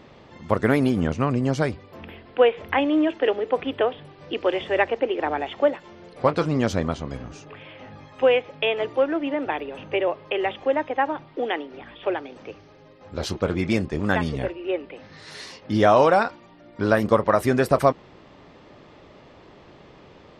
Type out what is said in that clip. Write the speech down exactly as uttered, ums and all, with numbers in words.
Porque no hay niños, ¿no? ¿Niños hay? Pues hay niños, pero muy poquitos, y por eso era que peligraba la escuela. ¿Cuántos niños hay más o menos? Pues en el pueblo viven varios, pero en la escuela quedaba una niña solamente. La superviviente, una la niña. La superviviente. Y ahora, la incorporación de esta familia